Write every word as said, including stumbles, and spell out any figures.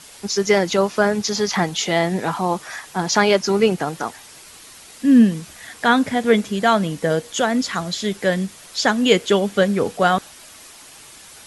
之间的纠纷、知识产权，然后呃商业租赁等等。嗯，刚刚 Catherine 提到你的专长是跟商业纠纷有关，